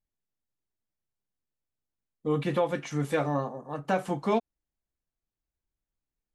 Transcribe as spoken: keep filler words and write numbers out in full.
Ok, toi, en fait, tu veux faire un, un taf au corps.